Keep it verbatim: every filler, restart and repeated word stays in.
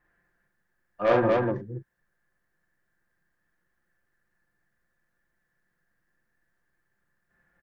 اه اه مظبوط.